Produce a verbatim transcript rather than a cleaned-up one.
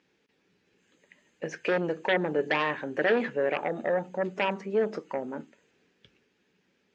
It kin de kommende dagen dreech wurde om oan kontant jild te kommen.